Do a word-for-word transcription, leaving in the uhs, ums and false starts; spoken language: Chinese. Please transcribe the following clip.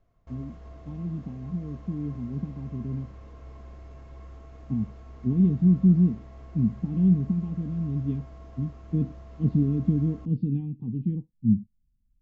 嗯，打了一把，然后去好楼上发球对吗？啊，我也是，就是，嗯，打到你上大学那年纪啊，嗯，就二十九就二十那样跑出去了，嗯。